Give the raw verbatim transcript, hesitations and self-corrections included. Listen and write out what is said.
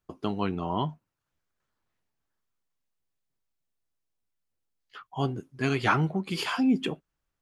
어떤 걸 넣어? 어, 내가 양고기 향이 좀